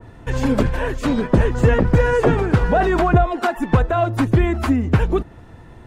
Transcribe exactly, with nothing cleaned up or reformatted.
Bali bona mukati bata utifiti